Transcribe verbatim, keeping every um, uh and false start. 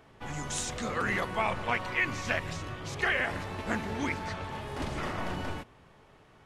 You scurry about like insects, scared and weak.